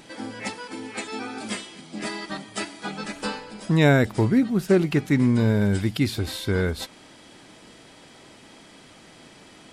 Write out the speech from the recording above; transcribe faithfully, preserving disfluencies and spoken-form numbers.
Μια εκπομπή που θέλει και την δική σας